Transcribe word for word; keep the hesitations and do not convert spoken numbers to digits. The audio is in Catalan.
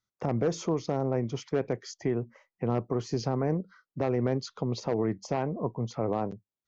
També s'usa en la indústria tèxtil i en el processament d'aliments com saboritzant o conservant.